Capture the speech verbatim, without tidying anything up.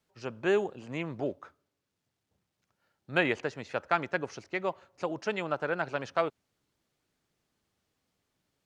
że był z nim Bóg. My jesteśmy świadkami tego wszystkiego, co uczynił na terenach zamieszkałych